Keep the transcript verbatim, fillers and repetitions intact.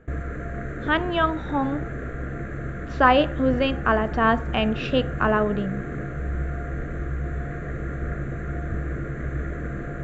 Han Yong-hong, Syed Hussein Alatas and Sheikh Alauddin.